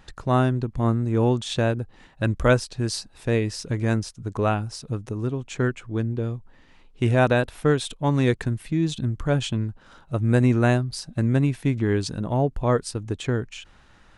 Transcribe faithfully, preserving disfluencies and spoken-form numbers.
climbed upon the old shed and pressed his face against the glass of the little church window, he had at first only a confused impression of many lamps and many figures in all parts of the church.